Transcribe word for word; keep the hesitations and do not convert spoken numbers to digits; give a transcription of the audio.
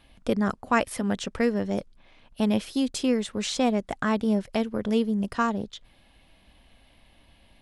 did not quite so much approve of it, and a few tears were shed at the idea of Edward leaving the cottage.